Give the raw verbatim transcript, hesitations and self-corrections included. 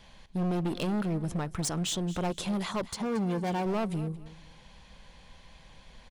You may be angry with my presumption, but I can't help telling you that I love you.